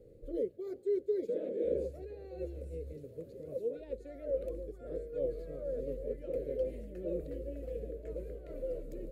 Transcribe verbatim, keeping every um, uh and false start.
Three, one, two, three. Champions. And the book's not. What we got, Trigger? It's not. No, it's not. I look